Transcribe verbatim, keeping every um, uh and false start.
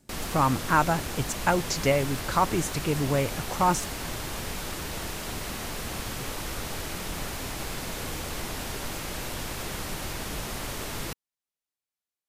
from ABBA. It's out today. We've copies to give away across